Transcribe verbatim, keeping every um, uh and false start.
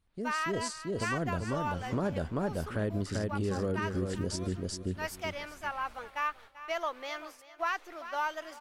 Yes, yes, yes. Manda, manda, manda, manda. Cried missus Gilroy ruthlessly. Nós queremos alavancar pelo menos quatro dólares